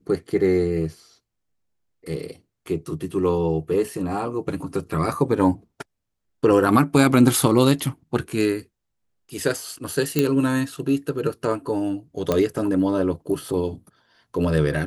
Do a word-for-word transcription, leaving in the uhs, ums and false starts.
pues quieres eh, que tu título pese en algo para encontrar trabajo, pero programar puedes aprender solo, de hecho, porque quizás, no sé si alguna vez supiste, pero estaban con, o todavía están de moda los cursos como de verano